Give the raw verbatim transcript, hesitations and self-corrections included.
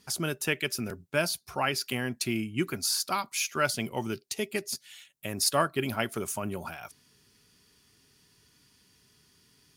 last minute tickets and their best price guarantee, you can stop stressing over the tickets and start getting hyped for the fun you'll have.